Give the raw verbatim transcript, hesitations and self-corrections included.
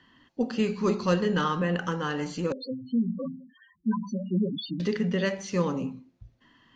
U kieku jkolli nagħmel analiżi oġġettiva naħseb li nimxi f'dik id-direzzjoni.